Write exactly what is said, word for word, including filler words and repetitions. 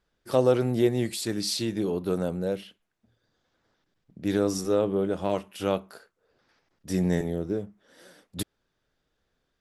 Kaların yeni yükselişiydi o dönemler. Biraz daha böyle hard rock dinleniyordu.